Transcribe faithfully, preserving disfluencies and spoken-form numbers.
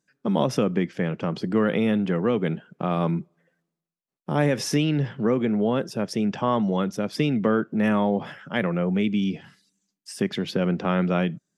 I'm also a big fan of Tom Segura and Joe Rogan. Um, I have seen Rogan once. I've seen Tom once. I've seen Bert now, I don't know, maybe six or seven times. I